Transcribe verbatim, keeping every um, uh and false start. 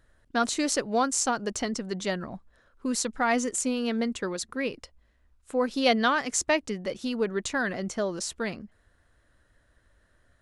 Malchus at once sought the tent of the general, whose surprise at seeing Amyntar was great, for he had not expected that he would return until the spring.